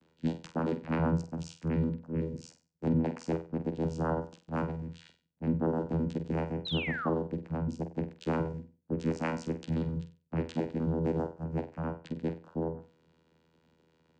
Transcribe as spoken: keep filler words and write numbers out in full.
Heat twenty pounds of string grease, then mix it with the dissolved flour, and boil them together till the whole becomes a thick dough, which is ascertained by taking a little of it out to get cool.